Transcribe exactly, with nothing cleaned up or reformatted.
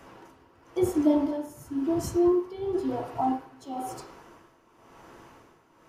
Is Linda seriously in danger or just...